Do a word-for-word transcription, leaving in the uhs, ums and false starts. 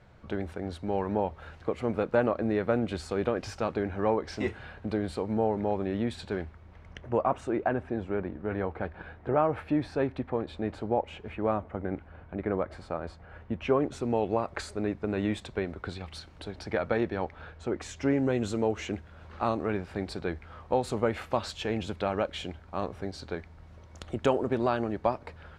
doing things more and more. You've got to remember that they're not in the Avengers, so you don't need to start doing heroics and, yeah. and doing sort of more and more than you're used to doing. But absolutely anything's really, really okay. There are a few safety points you need to watch if you are pregnant and you're going to exercise. Your joints are more lax than, than they used to be because you have to, to, to get a baby out. So extreme ranges of motion aren't really the thing to do. Also very fast changes of direction aren't the things to do. You don't want to be lying on your back